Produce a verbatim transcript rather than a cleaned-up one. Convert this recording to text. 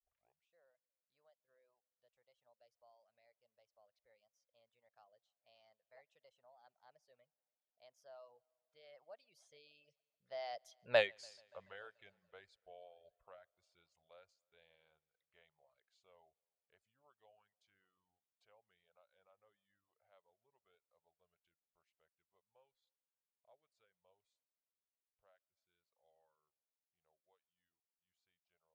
I'm sure you went through the traditional baseball, American baseball experience in junior college, and very traditional, I'm, I'm assuming. And so, did what do you see that makes American baseball practices less than game-like? So, if you were going to tell me, and I, and I know you have a little bit of a limited perspective, but most, I would say most practices are, you know, what you, you see generally